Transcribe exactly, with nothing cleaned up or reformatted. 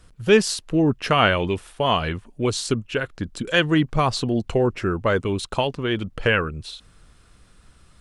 This poor child of five was subjected to every possible torture by those cultivated parents.